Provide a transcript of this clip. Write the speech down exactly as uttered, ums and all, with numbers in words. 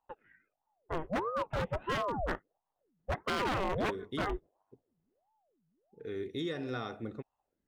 Ừ, ý, ừ, ý anh là mình không